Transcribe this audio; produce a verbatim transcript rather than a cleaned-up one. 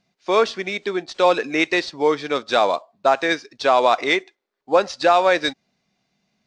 First, we need to install latest version of Java, that is Java eight. Once Java is in